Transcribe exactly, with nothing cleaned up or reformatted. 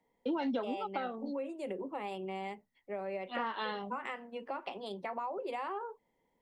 Nguyễn Quang Dũng có Ngàn nè, phải không? phú quý như nữ hoàng nè, rồi ờ, trong À có à. anh như có cả ngàn châu báu gì đó.